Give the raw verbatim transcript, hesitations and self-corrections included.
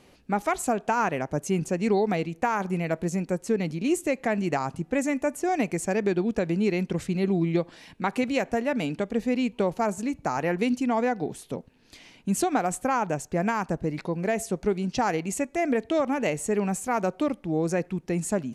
Ma far saltare la pazienza di Roma i ritardi nella presentazione di liste e candidati, presentazione che sarebbe dovuta avvenire entro fine luglio, ma che via tagliamento ha preferito far slittare al ventinove agosto. Insomma, la strada spianata per il congresso provinciale di settembre torna ad essere una strada tortuosa e tutta in salita.